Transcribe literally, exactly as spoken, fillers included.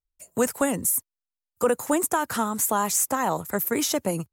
with Quince. Go to quince.com slash style for free shipping